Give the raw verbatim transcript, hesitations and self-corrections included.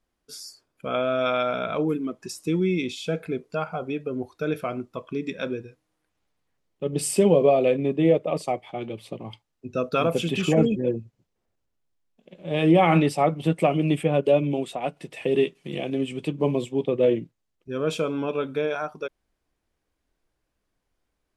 فأول ما بتستوي الشكل بتاعها بيبقى مختلف عن التقليدي أبدا. طب السوا بقى، لان ديت اصعب حاجه بصراحه. انت ما انت بتعرفش بتشويها تشوي؟ ازاي؟ آه، يعني ساعات بتطلع مني فيها دم وساعات تتحرق، يعني مش بتبقى مظبوطه دايما. يا باشا المرة الجاية هاخدك